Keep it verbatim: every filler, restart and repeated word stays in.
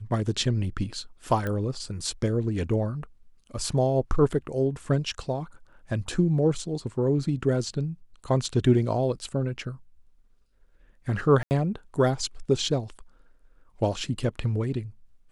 by the chimney-piece, fireless and sparely adorned, a small, perfect old French clock, and two morsels of rosy Dresden, constituting all its furniture. And her hand grasped the shelf, while she kept him waiting,